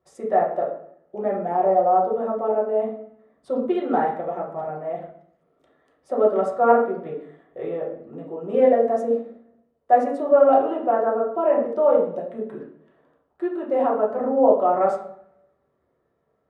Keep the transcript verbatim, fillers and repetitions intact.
sitä, että unen määrä ja laatu vähän paranee. Sun pinna ehkä vähän paranee. Sä voit olla skarpimpi niin kuin mieleltäsi. Tai sit sulla voi olla ylipäätään vaikka parempi toimintakyky. Kyky tehdä vaikka ruokaa ras...